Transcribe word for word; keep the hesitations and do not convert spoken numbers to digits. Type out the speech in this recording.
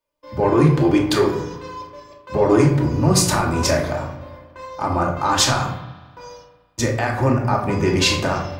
বড়ই পবিত্র, বড়ই পুণ্যস্থানী জায়গা। আমার আশা যে এখন আপনি দেবী সীতা